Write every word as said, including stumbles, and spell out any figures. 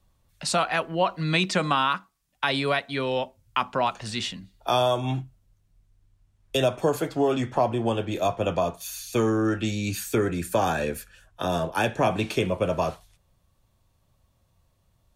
So at what metre mark are you at your upright position? Um, in a perfect world, you probably want to be up at about thirty, thirty-five. Um, I probably came up at about